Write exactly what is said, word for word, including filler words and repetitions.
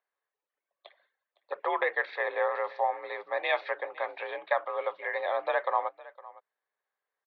The two-decade failure reform leave many African countries incapable of leading another economic.